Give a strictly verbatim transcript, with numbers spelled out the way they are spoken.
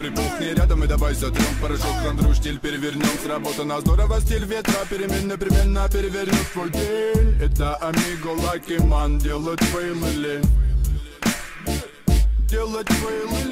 Припухни рядом и давай сотрем порошок, хандру, штиль перевернем. Сработано здорово, стиль ветра перемен непременно перевернет твой день. Это Амиго Lucky Man делает твои лыли, делать твои лыли.